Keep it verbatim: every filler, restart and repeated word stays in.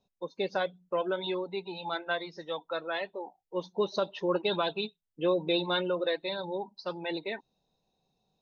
उसके साथ प्रॉब्लम ये होती है कि ईमानदारी से जॉब कर रहा है, तो उसको सब छोड़ के बाकी जो बेईमान लोग रहते हैं वो सब मिलके